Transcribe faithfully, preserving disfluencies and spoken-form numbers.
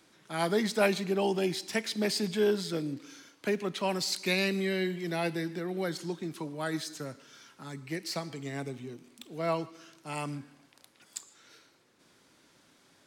Uh, these days you get all these text messages and people are trying to scam you. You know, they're, they're always looking for ways to uh, get something out of you. Well, um,